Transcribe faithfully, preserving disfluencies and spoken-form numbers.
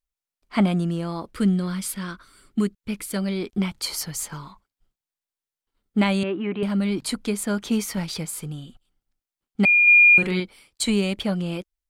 하나님이여 분노하사 뭇 백성을 낮추소서. 나의 유리함을 주께서 계수하셨으니 나의 를 주의 병에